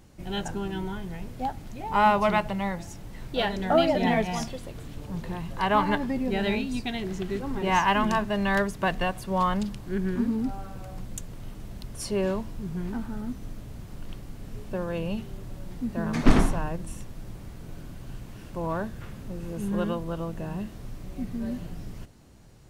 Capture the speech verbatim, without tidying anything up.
And that's going online, right? Yep. Yeah. Uh, what about the nerves? Yeah, the nerves. Oh, yeah, the yeah. nerves, one through six. Okay. I don't know. Yeah, there you can. It's a good one. Yeah, I don't yeah. have the nerves, but that's one. Mm-hmm. Mm-hmm. Two. Mm-hmm. Uh-huh. Three. Mm-hmm. They're on both sides. Four. There's this mm-hmm. little, little guy. Mm-hmm.